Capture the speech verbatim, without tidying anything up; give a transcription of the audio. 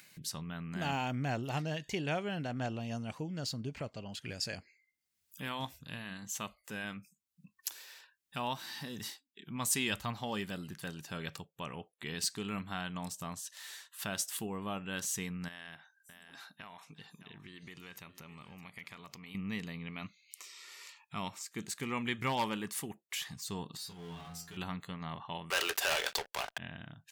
Gibson, men... Nej, mell- han är, tillhör den där mellangenerationen som du pratade om, skulle jag säga. Ja, eh, så att... Eh, ja, man ser ju att han har ju väldigt, väldigt höga toppar, och eh, skulle de här någonstans fast forward sin... Eh, ja, rebuild vet jag inte om man kan kalla att de är inne i längre, men ja, skulle, skulle de bli bra väldigt fort så, så skulle han kunna ha väldigt höga toppar. Eh,